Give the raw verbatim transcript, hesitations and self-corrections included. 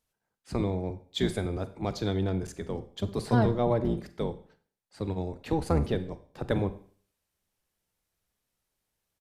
その中世のな街並みなんですけど、ちょっとは外い。側に行くと、その共産圏の建物